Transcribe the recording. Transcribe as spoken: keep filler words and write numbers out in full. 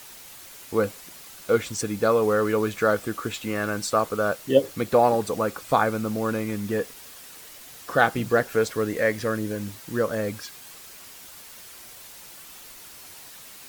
with Ocean City, Delaware. We'd always drive through Christiana and stop at that yep. McDonald's at like five in the morning and get crappy breakfast where the eggs aren't even real eggs.